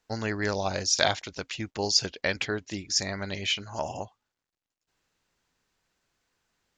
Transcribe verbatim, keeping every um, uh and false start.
only realized after the pupils had entered the examination hall.